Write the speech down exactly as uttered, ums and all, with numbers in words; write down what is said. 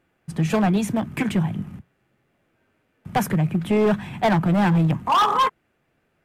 de journalisme culturel. Parce que la culture, elle en connaît un rayon.